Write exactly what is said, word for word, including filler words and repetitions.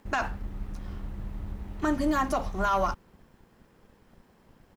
แบบมันคืองานจบของเราอะ